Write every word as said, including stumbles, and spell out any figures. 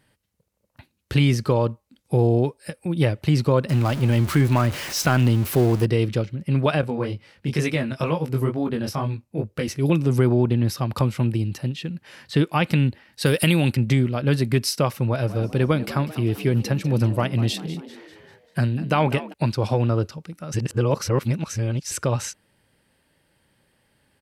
please God, or yeah, please God, and like, you know, improve my standing for the Day of Judgment in whatever way. Because again, a lot of the reward in Islam, or basically all of the reward in Islam, comes from the intention. So I can, so anyone can do like loads of good stuff and whatever, but it won't count for you if your intention wasn't right initially. And that will get onto a whole nother topic that's discussed.